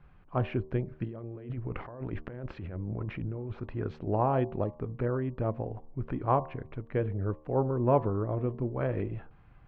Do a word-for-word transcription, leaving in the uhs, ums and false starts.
I should think the young lady would hardly fancy him when she knows that he has lied like the very devil, with the object of getting her former lover out of the way.